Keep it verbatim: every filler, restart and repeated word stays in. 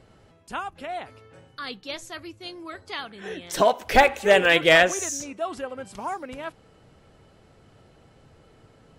Top Kek. I guess everything worked out in the end. Top Kek then, I guess. We didn't need those elements of harmony after.